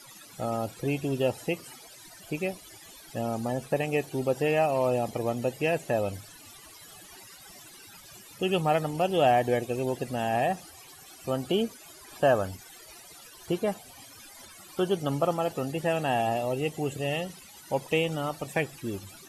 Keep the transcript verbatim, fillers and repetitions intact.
Three to जा six, ठीक है, माइनस करेंगे टू बचेगा और यहाँ पर वन बच गया सेवन। तो जो हमारा नंबर जो आया डिवाइड करके वो कितना आया है ट्वेंटी सेवन, ठीक है। तो जो नंबर हमारा ट्वेंटी सेवन आया है और ये पूछ रहे हैं ऑब्टेन अ परफेक्ट क्यूब,